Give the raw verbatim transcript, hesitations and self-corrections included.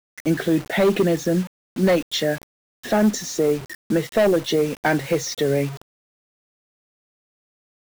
include paganism, nature, fantasy, mythology, and history.